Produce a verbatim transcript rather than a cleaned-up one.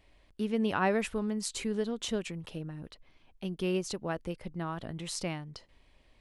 Even the Irishwoman's two little children came out, and gazed at what they could not understand.